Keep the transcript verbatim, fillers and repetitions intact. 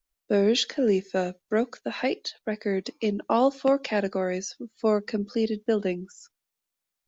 Burj Khalifa broke the height record in all four categories for completed buildings.